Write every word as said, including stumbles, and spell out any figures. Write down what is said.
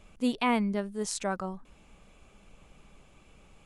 The end of the struggle.